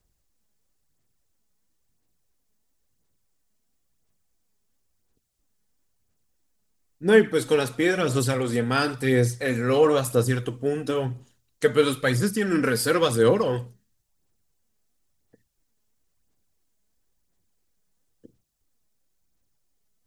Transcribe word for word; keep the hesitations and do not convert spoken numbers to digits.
No, y pues con las piedras, o sea, los diamantes, el oro hasta cierto punto, que pues los países tienen reservas de oro.